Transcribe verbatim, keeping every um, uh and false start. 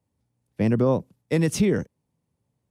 Vanderbilt, and it's here.